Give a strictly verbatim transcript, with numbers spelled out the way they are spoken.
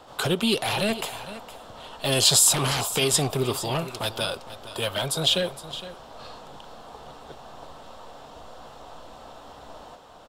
Could it be attic? And it's just somehow phasing through the floor? Like the, the events and shit?